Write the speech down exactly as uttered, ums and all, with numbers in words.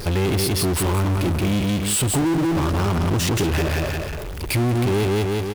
بھلے اس طوفان کے بیچ سکون پانا مشکل ہے، کیونکہ